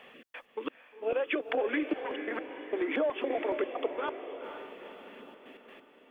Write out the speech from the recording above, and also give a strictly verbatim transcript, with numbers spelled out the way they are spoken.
Los derechos políticos y religiosos como propiedad privada